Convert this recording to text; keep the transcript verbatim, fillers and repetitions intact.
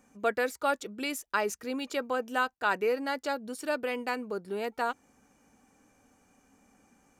Butterscotch bliss आइसक्रीमी चे बदला कादेर्ना च्या दुसऱ्या ब्रँडान बदलूं येता?